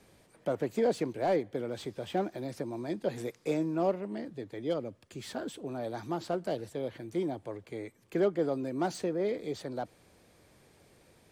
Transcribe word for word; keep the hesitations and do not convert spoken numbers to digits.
Perspectiva siempre hay, pero la situación en este momento es de enorme deterioro. Quizás una de las más altas de la historia de Argentina, porque creo que donde más se ve es en la